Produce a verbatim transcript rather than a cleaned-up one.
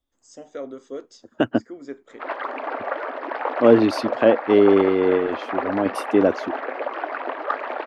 sans faire de faute. Est-ce que vous êtes prêts? Ouais, je suis prêt et je suis vraiment excité là-dessus.